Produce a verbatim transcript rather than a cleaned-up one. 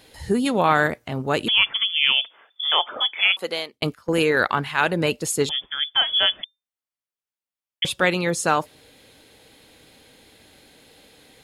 who you are and what you confident and clear on how to make decisions. Spreading yourself